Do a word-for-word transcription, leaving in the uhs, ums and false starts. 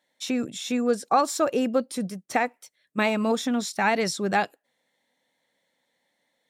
She she was also able to detect my emotional status without